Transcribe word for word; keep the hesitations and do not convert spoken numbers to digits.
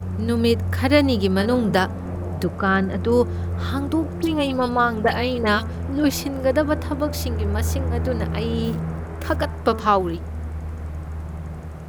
ꯅꯨꯃꯤꯠ ꯈꯔꯅꯤꯒꯤ ꯃꯅꯨꯡꯗ ꯗꯨꯀꯥꯟ ꯑꯗꯨ ꯍꯥꯡꯗꯣꯛꯇ꯭ꯔꯤꯉꯩ ꯃꯃꯥꯡꯗ ꯑꯩꯅ ꯂꯣꯏꯁꯤꯟꯒꯗꯕ ꯊꯕꯛꯁꯤꯡꯒꯤ ꯃꯁꯤꯡ ꯑꯗꯨꯅ ꯑꯩ ꯊꯀꯠꯄ ꯐꯥꯎꯔꯤ꯫